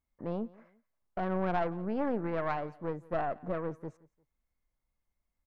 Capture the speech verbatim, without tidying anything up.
me. And what I really realized was that there was this